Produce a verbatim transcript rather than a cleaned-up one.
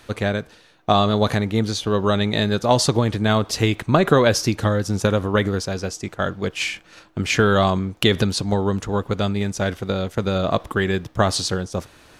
look at it. Um, and what kind of games it's running, and it's also going to now take micro S D cards instead of a regular size S D card, which I'm sure um, gave them some more room to work with on the inside for the for the upgraded processor and stuff.